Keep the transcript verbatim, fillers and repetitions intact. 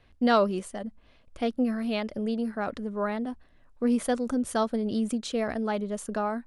"No," he said, taking her hand and leading her out to the veranda, where he settled himself in an easy chair and lighted a cigar.